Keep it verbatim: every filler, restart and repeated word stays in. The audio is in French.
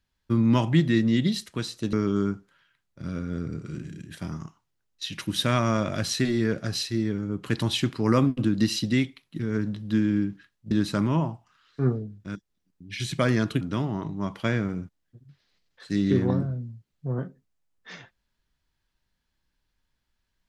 morbide et nihiliste, quoi. C'était, euh, euh, enfin, je trouve ça assez, assez euh, prétentieux pour l'homme de décider euh, de, de sa mort. Hmm. Euh, je sais pas, il y a un truc dedans, hein. Bon, après, euh, Je c'est, vois. euh, Ouais.